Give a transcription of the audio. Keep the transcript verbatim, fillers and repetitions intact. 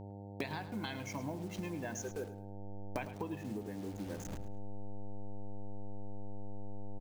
به حرف من و شما گوش نمیدن ستاره، بعد خودشون رو بندازی وسط.